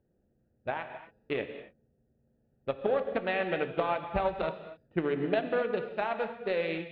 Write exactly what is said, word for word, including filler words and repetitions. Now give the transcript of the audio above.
That's it. The fourth commandment of God tells us to remember the Sabbath day